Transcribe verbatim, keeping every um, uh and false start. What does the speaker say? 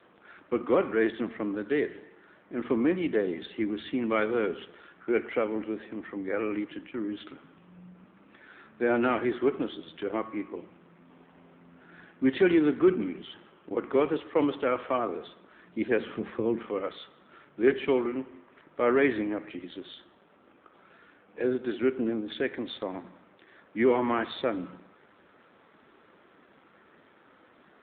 But God raised him from the dead, and for many days he was seen by those who had traveled with him from Galilee to Jerusalem. They are now his witnesses to our people. We tell you the good news. What God has promised our fathers, he has fulfilled for us, their children, by raising up Jesus. As it is written in the second psalm, "You are my son.